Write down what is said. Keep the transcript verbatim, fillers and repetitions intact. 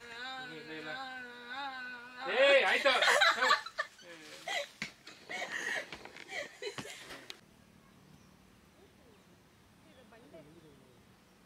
ಏ ಆಯ್ತು